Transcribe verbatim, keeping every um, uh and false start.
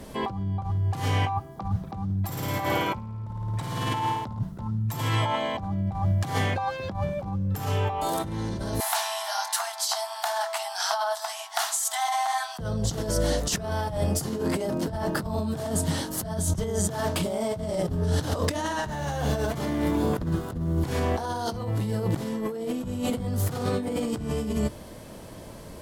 I'm just trying to get back home as fast as I can. Oh God, I hope you'll be waiting for me.